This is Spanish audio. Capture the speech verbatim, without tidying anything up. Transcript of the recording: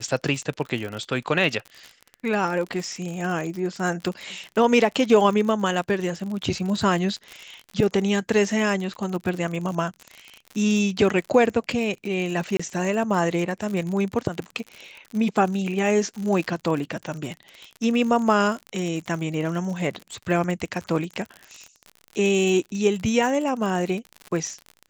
está triste porque yo no estoy con ella. Claro que sí, ay Dios santo. No, mira que yo a mi mamá la perdí hace muchísimos años. Yo tenía trece años cuando perdí a mi mamá y yo recuerdo que eh, la fiesta de la madre era también muy importante porque mi familia es muy católica también y mi mamá eh, también era una mujer supremamente católica. Eh, y el Día de la Madre, pues